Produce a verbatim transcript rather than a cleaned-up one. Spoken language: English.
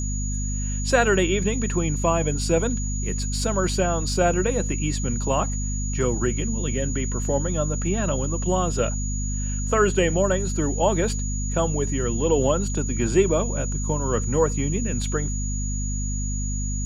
Saturday evening between five and seven, it's Summer Sound Saturday at the Eastman Clock. Joe Regan will again be performing on the piano in the plaza. Thursday mornings through August, come with your little ones to the gazebo at the corner of North Union and Springfield.